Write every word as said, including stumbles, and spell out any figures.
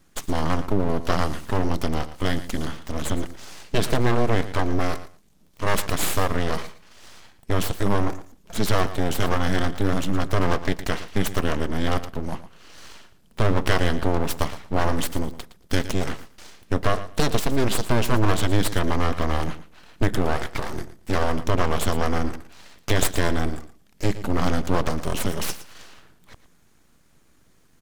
Maahan kuuluu tähän kolmantena lenkkinä tällaisen iskelmälyriikkamme raskas sarja, johon sisältyy sellainen heidän työhön todella pitkä historiallinen jatkumo. Toivo Kärjenkuulusta valmistunut tekijä, joka tietysti mielessä toi suomalaisen iskelmän aikanaan nykyaikaan ja on todella sellainen keskeinen ikkuna hänen tuotantonsa, jos